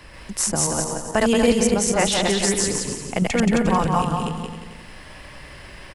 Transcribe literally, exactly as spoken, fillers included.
So, but he hid his mustache and turned upon me.